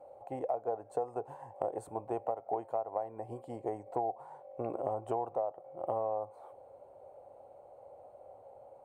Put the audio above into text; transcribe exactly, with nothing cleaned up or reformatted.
कि अगर जल्द इस मुद्दे पर कोई कार्रवाई नहीं की गई तो जोरदार